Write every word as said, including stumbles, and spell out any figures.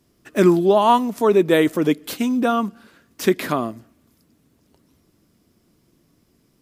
and long for the day for the kingdom to come.